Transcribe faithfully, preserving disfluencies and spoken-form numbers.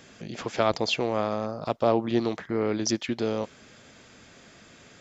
il faut faire attention à, à pas oublier non plus euh, les études. euh,